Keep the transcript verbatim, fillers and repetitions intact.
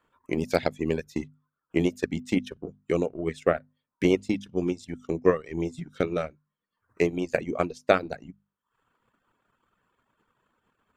You need to have humility. You need to be teachable. You're not always right. Being teachable means you can grow. It means you can learn. It means that you understand that you